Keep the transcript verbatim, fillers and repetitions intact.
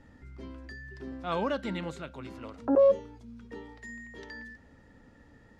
Ahora tenemos la coliflor.